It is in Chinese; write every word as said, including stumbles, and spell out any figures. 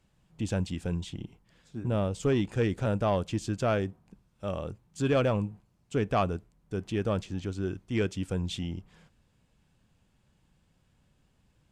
第三级分析。那所以可以看得到，其实在呃资料量最大的的阶段，其实就是第二级分析。